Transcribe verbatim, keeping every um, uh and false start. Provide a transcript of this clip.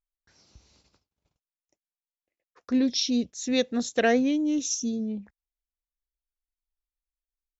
включи цвет настроения синий